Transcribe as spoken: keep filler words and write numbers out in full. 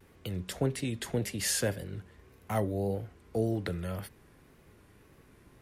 In twenty twenty-seven, I will old enough